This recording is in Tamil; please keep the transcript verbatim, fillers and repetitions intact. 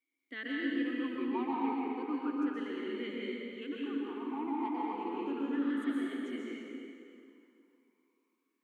தரையில் இறங்கும் விமானங்கள் புத்தகம் படிச்சதுல இருந்து எனக்கும் தரமான கதை எழுதணும்னு ஆசை வந்துச்சு.